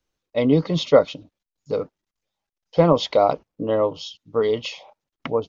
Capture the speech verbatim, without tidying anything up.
A new construction, the Penobscot Narrows Bridge, was